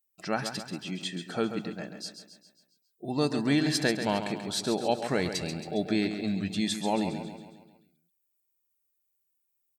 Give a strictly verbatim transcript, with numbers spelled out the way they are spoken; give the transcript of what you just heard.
drastically due to COVID events. Although the real estate market was still operating, albeit in reduced volume,